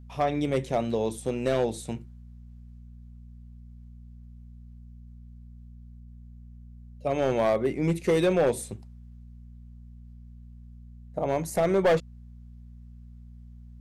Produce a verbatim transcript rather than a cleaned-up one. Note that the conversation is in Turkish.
Hangi mekanda olsun, ne olsun? Tamam abi. Ümitköy'de mi olsun? Tamam. Sen mi baş